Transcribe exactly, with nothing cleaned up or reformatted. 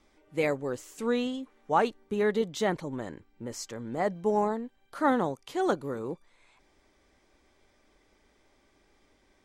There were three white-bearded gentlemen, Mister Medbourne, Colonel Killigrew,